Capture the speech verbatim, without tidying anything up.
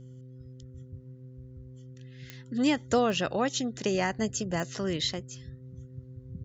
Мне тоже очень приятно тебя слышать.